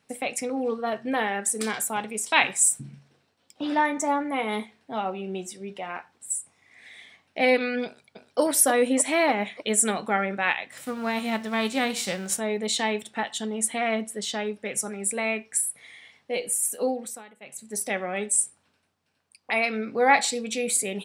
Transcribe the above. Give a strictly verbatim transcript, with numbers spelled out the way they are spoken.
affecting all of the nerves in that side of his face. Are you lying down there? Oh, you misery gats. Um, also, his hair is not growing back from where he had the radiation. So the shaved patch on his head, the shaved bits on his legs, it's all side effects of the steroids. Um, we're actually reducing